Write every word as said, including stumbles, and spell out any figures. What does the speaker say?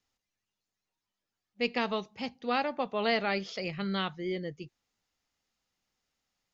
Fe gafodd pedwar o bobl eraill eu hanafu yn y digwyddiad.